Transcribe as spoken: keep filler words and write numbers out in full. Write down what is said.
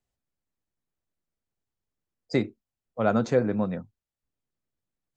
Sí, o La Noche del Demonio.